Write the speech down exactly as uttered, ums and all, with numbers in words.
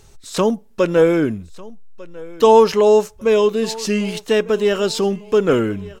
Sumpenöhn. Da schläft mir ja das Gesicht über ihrer Sumpenöhn.